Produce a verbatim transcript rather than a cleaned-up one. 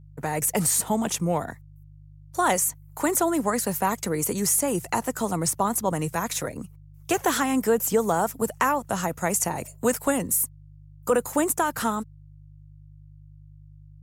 bags, and so much more. Plus, Quince only works with factories that use safe, ethical, and responsible manufacturing. Get the high-end goods you'll love without the high price tag with Quince. Go to quince dot com.